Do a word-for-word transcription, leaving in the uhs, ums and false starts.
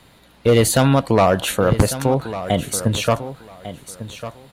It is somewhat large for a pistol and is constructed